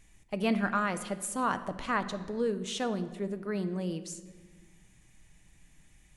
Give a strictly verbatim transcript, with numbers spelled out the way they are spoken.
Again her eyes had sought the patch of blue showing through the green leaves.